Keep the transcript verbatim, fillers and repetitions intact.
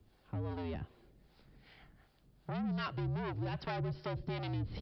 Hallelujah. We will not be moved. That's why we're still standing in